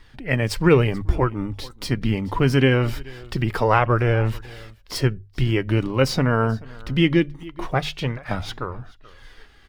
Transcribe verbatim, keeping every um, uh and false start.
And it's really important to be inquisitive, to be collaborative, to be a good listener, to be a good question asker.